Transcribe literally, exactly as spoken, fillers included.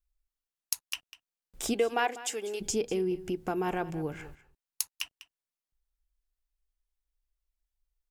Kido mar chuny nitie e wi pipa marabuor.